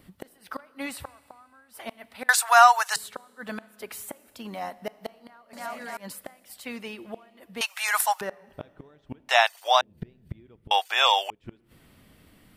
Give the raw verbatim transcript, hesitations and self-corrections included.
This is great news for our farmers, and it pairs well with the stronger domestic safety net that they now experience thanks to the One Big Beautiful Bill. Of course, with that One Big Beautiful Bill, which was